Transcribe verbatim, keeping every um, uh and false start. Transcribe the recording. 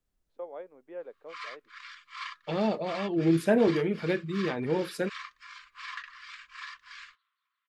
مستوى معين ويبيع الاكونت عادي. اه اه اه ومن سنه وبيعملوا الحاجات دي، يعني هو في سنه